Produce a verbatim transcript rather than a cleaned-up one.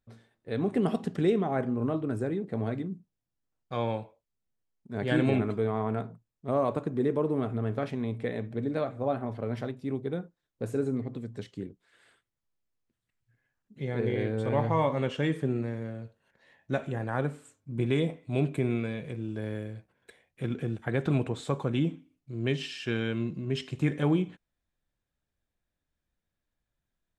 آه، ممكن نحط بلاي مع رونالدو نازاريو كمهاجم. اه يعني اكيد يعني انا ب... ممكن. انا اه اعتقد بيليه برضو، ما احنا ما ينفعش ان ك... بيليه ده طبعا احنا ما اتفرجناش عليه كتير وكده، بس لازم نحطه في التشكيله. يعني آه... بصراحة أنا شايف إن، لا يعني عارف بيليه ممكن ال... ال- الحاجات المتوثقة ليه مش مش كتير قوي.